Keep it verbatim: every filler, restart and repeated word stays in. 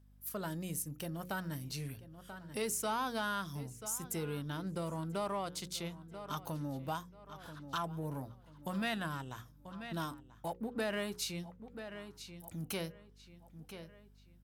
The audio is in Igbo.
Fulanis nke Northern Nigeria. Eso agha ahụ sitere na ndọrọ ndọrọ ọchịchị, akụnụba, agbụrụ, omenala na okpukperechi nke